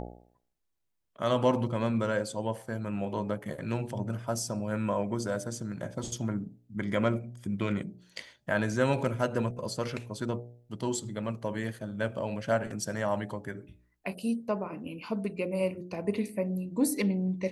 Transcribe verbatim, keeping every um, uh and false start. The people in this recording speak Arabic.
انا برضو كمان بلاقي صعوبة في فهم الموضوع ده، كأنهم فاقدين حاسة مهمة او جزء اساسي من احساسهم ال- بالجمال في الدنيا. يعني ازاي ممكن حد ما تأثرش بقصيدة بتوصف جمال طبيعي خلاب او مشاعر انسانية عميقة كده؟ أكيد طبعا، يعني حب الجمال والتعبير الفني جزء من